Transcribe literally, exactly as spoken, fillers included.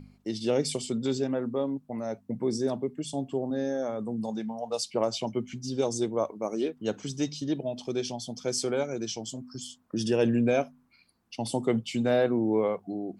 Et je dirais que sur ce deuxième album qu'on a composé un peu plus en tournée, euh, donc dans des moments d'inspiration un peu plus divers et variés, il y a plus d'équilibre entre des chansons très solaires et des chansons plus, je dirais, lunaires. Chansons comme Tunnel ou, euh, ou,